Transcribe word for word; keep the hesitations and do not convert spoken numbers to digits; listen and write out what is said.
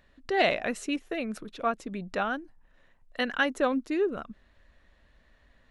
Day, I see things which ought to be done, and I don't do them.